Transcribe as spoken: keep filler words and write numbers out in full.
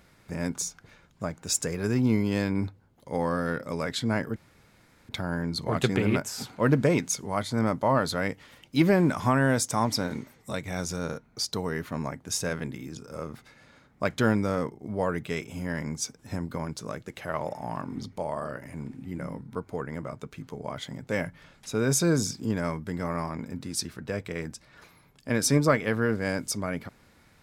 events like the State of the Union or election night returns, watching or debates. them at, or debates, watching them at bars, right? Even Hunter S. Thompson like has a story from like the seventies of like during the Watergate hearings, him going to like the Carroll Arms bar and, you know, reporting about the people watching it there. So this is, you know, been going on in D C for decades. And it seems like every event somebody